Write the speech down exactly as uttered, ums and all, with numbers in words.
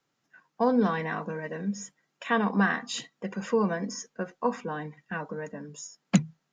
Online algorithms cannot match the performance of offline algorithms.